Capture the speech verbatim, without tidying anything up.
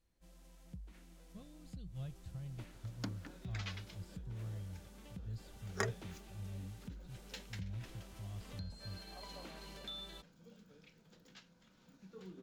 What was it like trying to cover um, a story this horrific? I mean, just the mental process. That